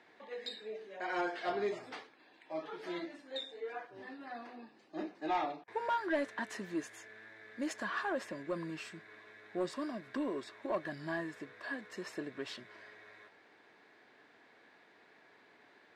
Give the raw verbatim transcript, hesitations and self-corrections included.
Human rights activist Mister Harrison Wemnishu was one of those who organized the birthday celebration.